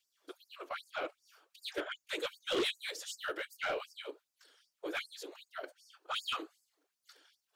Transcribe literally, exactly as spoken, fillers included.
find out. I think a million ways to share a big file with you without using OneDrive. Um,